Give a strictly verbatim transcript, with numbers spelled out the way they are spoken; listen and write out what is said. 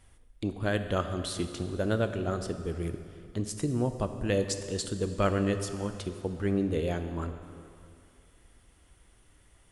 inquired Durham, sitting with another glance at Beryl, and still more perplexed as to the baronet's motive for bringing the young man.